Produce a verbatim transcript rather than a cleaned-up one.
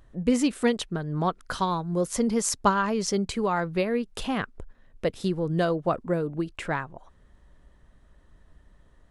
Busy Frenchman Montcalm will send his spies into our very camp, but he will know what road we travel.